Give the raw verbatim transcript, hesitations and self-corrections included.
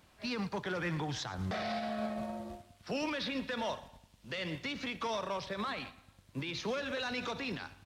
Tiempo que lo vengo usando. Fume sin temor. Dentífrico Rosemay. Disuelve la nicotina.